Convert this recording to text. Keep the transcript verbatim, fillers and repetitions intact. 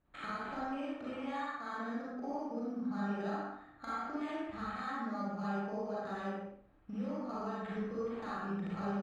आफूले पीडा आनन्दको गुण भनेर आफूलाई थाहा नभएको बताए। यो खबर झुटो साबित भयो।